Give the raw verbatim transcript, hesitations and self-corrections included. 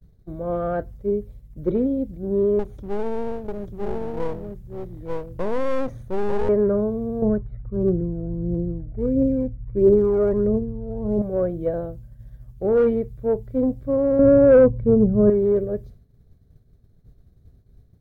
Мати дрібні сльози, ой, синочку мій, дитино моя, ой, покинь, покинь горілочку.